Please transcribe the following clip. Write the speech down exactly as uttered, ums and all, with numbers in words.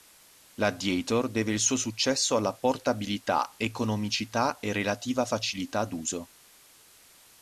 L'Addiator deve il suo successo alla portabilità, economicità e relativa facilità d'uso.